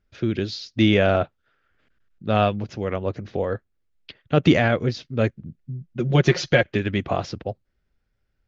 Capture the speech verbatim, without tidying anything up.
food is the uh, uh what's the word I'm looking for? Not the average, like the, what's expected to be possible.